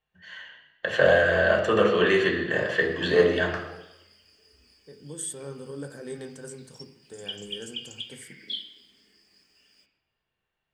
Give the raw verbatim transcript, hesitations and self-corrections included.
فتقدر تقول لي في ال- في الجزئيه دي يعني. بص انا اقدر اقول لك عليه ان انت لازم تاخد، يعني لازم تحط في